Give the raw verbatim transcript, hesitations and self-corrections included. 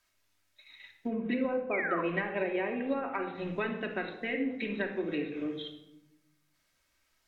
Ompliu el pot de vinagre i aigua al cinquanta per cent fins a cobrir-los.